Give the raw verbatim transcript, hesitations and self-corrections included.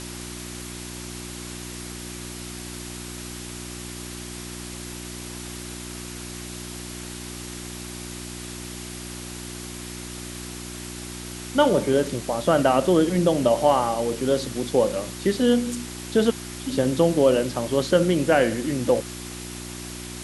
那我觉得挺划算的啊。作为运动的话，我觉得是不错的。其实就是以前中国人常说“生命在于运动”，